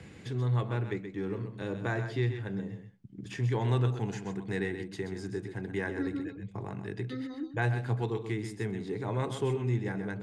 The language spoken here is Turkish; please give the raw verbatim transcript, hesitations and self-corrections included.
Şundan haber bekliyorum. Ee, belki hani çünkü onunla da konuşmadık nereye gideceğimizi dedik hani bir Hı yerlere hı. gidelim falan Hı dedik. hı. Belki Kapadokya istemeyecek ama sorun değil yani ben